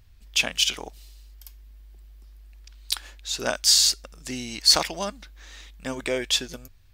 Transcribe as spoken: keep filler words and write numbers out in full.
changed it all. So that's the subtle one. Now we go to the